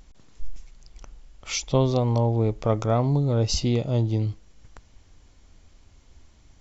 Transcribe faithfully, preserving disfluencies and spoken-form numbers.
что за новые программы россия один